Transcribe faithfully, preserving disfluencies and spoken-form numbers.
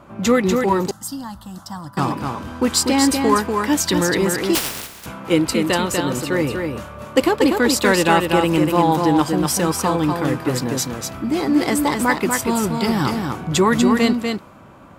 Jordan, Jordan formed C I K Telecom, which stands, which stands for, for Customer, Customer is Key. In two thousand three, the company, the company first started, started off getting, getting involved, involved in the wholesale, wholesale calling card business. business. Then, as that, as market, that market slowed, slowed down, down Jordan, Jordan invented